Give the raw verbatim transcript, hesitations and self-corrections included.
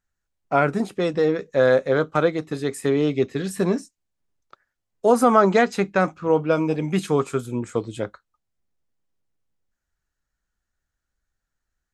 Erdinç Bey de eve, e, eve para getirecek seviyeye getirirseniz o zaman gerçekten problemlerin birçoğu çözülmüş olacak.